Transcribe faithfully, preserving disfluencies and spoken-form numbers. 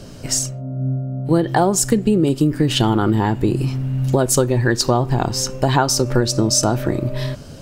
What else could be making Krishan unhappy? Let's look at her twelfth house, the house of personal suffering.